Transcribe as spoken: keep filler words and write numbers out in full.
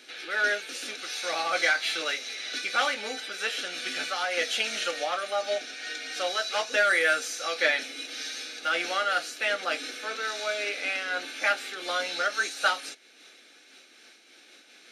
Where is the stupid frog, actually? He probably moved positions because I uh, changed the water level. So let... Oh, there he is. Okay. Now you want to stand, like, further away and cast your line wherever he stops.